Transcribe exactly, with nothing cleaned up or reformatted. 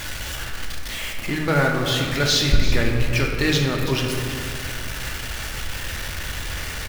Il brano si classifica in diciottesima posizione.